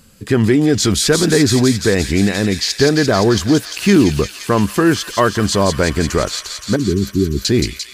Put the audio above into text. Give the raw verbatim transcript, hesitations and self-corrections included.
The convenience of seven days a week banking and extended hours with Cube from First Arkansas Bank and Trust. Member F D I C.